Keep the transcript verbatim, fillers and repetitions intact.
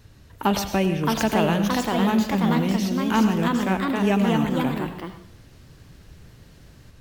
Els països catalans manquen només a Mallorca i a Menorca.